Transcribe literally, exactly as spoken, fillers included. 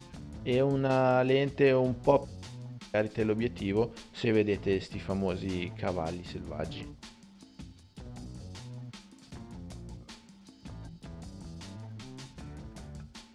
e una lente un po' più l'obiettivo se vedete sti famosi cavalli selvaggi.